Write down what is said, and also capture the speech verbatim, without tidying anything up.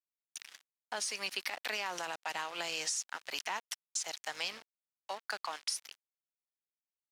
El significat real de la paraula és, en veritat, certament o que consti.